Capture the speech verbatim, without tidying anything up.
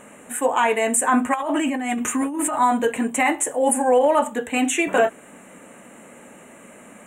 For items. I'm probably going to improve on the content overall of the pantry, but